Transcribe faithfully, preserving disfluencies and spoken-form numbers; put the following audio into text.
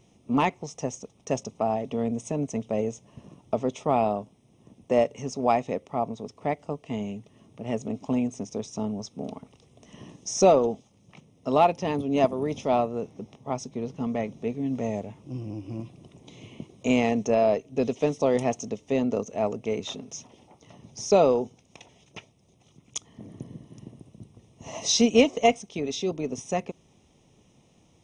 Michaels testi testified during the sentencing phase of her trial that his wife had problems with crack cocaine, but has been clean since their son was born. So, a lot of times when you have a retrial, the, the prosecutors come back bigger and badder. Mm-hmm. And uh, the defense lawyer has to defend those allegations. So, she, if executed, she'll be the second